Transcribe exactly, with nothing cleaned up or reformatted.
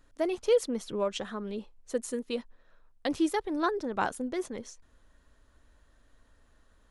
"Then it is Mister Roger Hamley," said Cynthia, "and he's up in London about some business."